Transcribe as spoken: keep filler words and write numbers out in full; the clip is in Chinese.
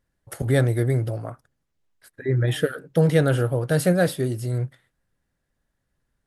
普遍的一个运动嘛，所以没事儿。冬天的时候，但现在雪已经